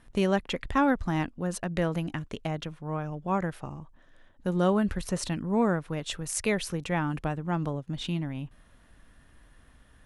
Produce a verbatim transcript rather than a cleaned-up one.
The electric power plant was a building at the edge of Royal Waterfall, the low and persistent roar of which was scarcely drowned by the rumble of machinery.